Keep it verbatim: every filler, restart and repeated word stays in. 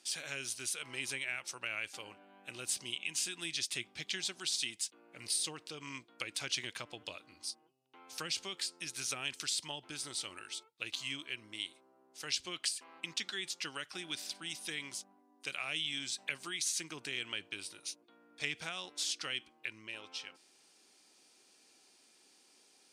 has this amazing app for my iPhone and lets me instantly just take pictures of receipts and sort them by touching a couple buttons. FreshBooks is designed for small business owners like you and me. FreshBooks integrates directly with three things that I use every single day in my business: PayPal, Stripe, and MailChimp.